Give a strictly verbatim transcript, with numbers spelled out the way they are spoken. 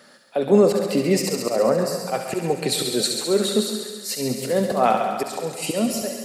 Algunos activistas varones afirman que sus esfuerzos se enfrentan a desconfianza